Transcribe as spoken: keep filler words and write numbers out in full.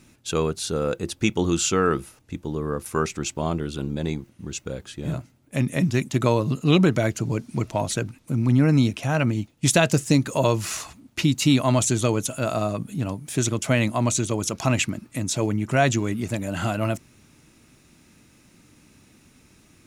So it's uh, it's people who serve, people who are first responders in many respects, yeah. yeah. And and to, to go a little bit back to what, what Paul said, when you're in the academy, you start to think of P T almost as though it's, uh, you know, physical training almost as though it's a punishment. And so when you graduate, you're thinking, oh, I don't have